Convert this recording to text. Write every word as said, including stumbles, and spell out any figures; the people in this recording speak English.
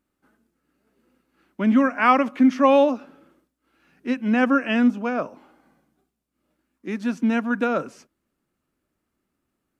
When you're out of control, it never ends well. It just never does.